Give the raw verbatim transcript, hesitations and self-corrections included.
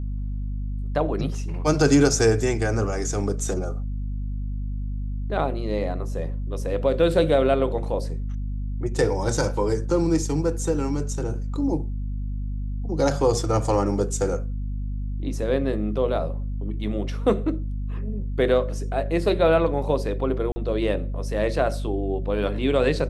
Está buenísimo. ¿Cuántos libros se tienen que vender para que sea un bestseller? No, ni idea, no sé. No sé. Después de todo eso hay que hablarlo con José. ¿Viste? Como esa, porque todo el mundo dice un bestseller, un bestseller. ¿Cómo, cómo carajo se transforma en un bestseller? Y se venden en todos lados. Y mucho. Pero eso hay que hablarlo con José. Después le pregunto bien. O sea, ella, su, por los libros de ella